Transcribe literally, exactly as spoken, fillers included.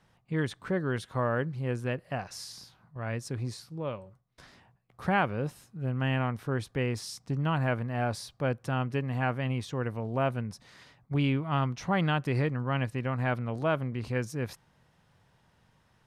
Here's Krieger's card. He has that S, right? So he's slow. Kravitz, the man on first base, did not have an S, but um, didn't have any sort of elevens. We um, try not to hit and run if they don't have an eleven, because if